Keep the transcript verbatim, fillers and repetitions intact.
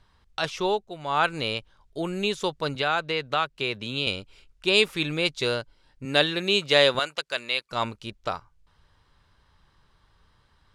अशोक कुमार ने उन्नी सौ पंजाह् दे द्हाके दियें केईं फिल्में च नलिनी जयवंत कन्नै कम्म कीता।